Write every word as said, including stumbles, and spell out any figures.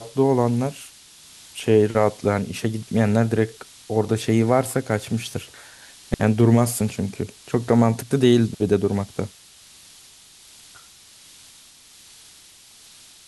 rahatlığı olanlar şey rahatlığı hani işe gitmeyenler direkt orada şeyi varsa kaçmıştır. Yani durmazsın çünkü. Çok da mantıklı değil bir de durmakta.